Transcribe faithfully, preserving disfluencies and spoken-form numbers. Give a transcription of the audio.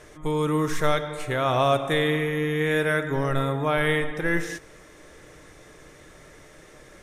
पुरुषख्यातेर्गुणवैतृष्य